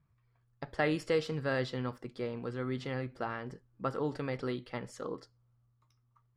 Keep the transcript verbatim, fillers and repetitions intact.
A PlayStation version of the game was originally planned, but ultimately cancelled.